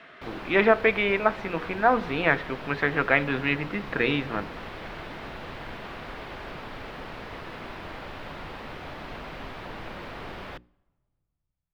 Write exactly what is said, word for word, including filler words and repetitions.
E eu já peguei ele assim no finalzinho. Acho que eu comecei a jogar em dois mil e vinte e três, mano.